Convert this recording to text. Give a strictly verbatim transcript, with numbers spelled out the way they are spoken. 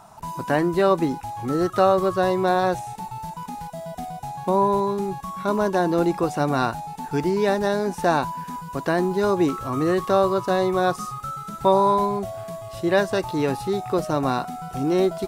お誕生日おめでとうございます。ポーン、浜田のり子様、フリーアナウンサー、お誕生日おめでとうございます。ポーン、白崎義彦様、エヌエイチ